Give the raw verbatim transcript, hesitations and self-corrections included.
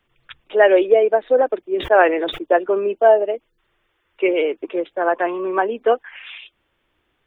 claro, ella iba sola porque yo estaba en el hospital con mi padre, que, que estaba también muy malito,